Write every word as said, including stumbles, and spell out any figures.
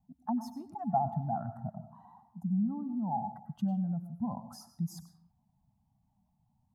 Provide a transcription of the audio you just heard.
And speaking about America, the New York Journal of Books describes